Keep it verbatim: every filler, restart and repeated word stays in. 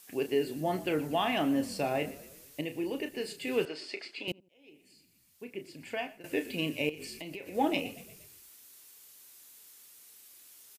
with his one-third y on this side. And if we look at this too as a sixteen eighths, we could subtract the fifteen eighths and get one eighth.